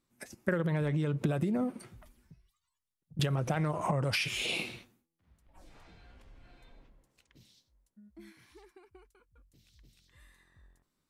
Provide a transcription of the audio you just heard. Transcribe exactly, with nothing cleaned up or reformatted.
Espero que venga de aquí el platino. Yamatano Orochi.